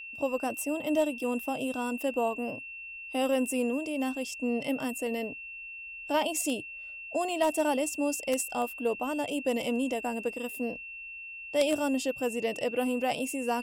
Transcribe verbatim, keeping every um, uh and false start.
Provokation in der Region vor Iran verborgen. Hören Sie nun die Nachrichten im Einzelnen. Raisi: Unilateralismus ist auf globaler Ebene im Niedergang begriffen. Der iranische Präsident Ebrahim Raisi sagte